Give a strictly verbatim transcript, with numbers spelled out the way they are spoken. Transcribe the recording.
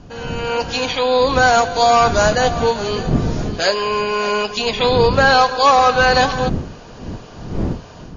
فانكحوا ما طاب لكم فانكحوا ما طاب لكم